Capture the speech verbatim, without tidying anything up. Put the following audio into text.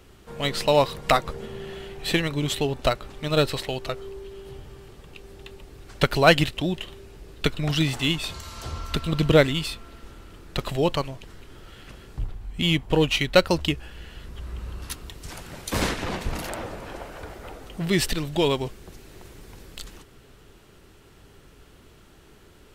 В моих словах так. Я все время говорю слово так. Мне нравится слово так. Так лагерь тут. Так мы уже здесь. Так мы добрались. Так вот оно. И прочие такалки. Выстрел в голову.